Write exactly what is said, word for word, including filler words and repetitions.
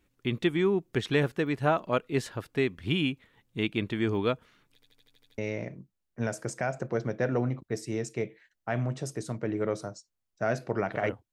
Interview पिछले हफ्ते भी था और इस हफ्ते भी एक इंटरव्यू होगा. Eh, en las cascadas te puedes meter, lo único que sí es que hay muchas que son peligrosas, ¿sabes? Por la calle.